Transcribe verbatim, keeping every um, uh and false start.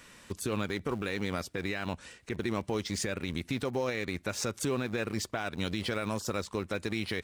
dei problemi, ma speriamo che prima o poi ci si arrivi. Tito Boeri, tassazione del risparmio, dice la nostra ascoltatrice